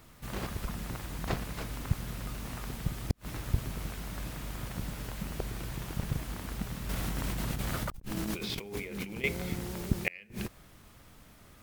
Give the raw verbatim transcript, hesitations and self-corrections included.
The Soviet Lunik